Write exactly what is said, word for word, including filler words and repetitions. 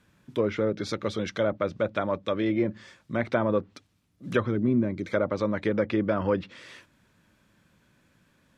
utolsó előtti szakaszon is Carapaz betámadta a végén, megtámadott gyakorlatilag mindenkit Carapaz annak érdekében, hogy